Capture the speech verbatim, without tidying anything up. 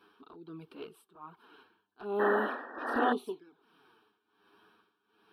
udomiteljstva. Uh,